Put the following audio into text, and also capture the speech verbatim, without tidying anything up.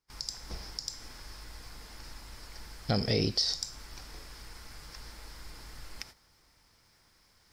enam eight.